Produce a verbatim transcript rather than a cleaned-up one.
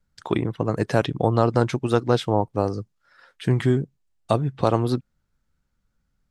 Bitcoin falan, Ethereum, onlardan çok uzaklaşmamak lazım. Çünkü abi paramızı